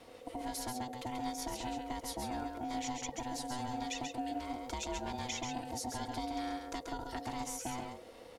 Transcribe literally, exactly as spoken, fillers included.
Osoby, które na co dzień pracują na rzecz rozwoju naszej gminy, też nie wynoszą zgody na taką agresję.